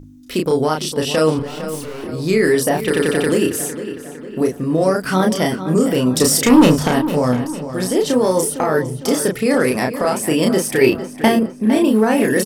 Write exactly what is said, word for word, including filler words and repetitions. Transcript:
People watch the show years after release, with more content moving to streaming platforms. Residuals are disappearing across the industry, and many writers